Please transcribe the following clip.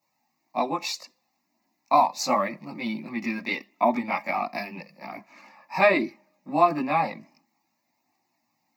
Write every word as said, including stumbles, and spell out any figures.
I watched... Oh, sorry, let me let me do the bit. I'll be Macca, and, you know, hey, why the name?